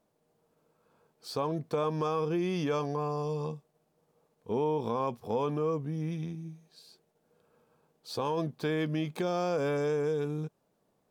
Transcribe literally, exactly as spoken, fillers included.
Sancta Maria, ora pro nobis. Sancte Michael,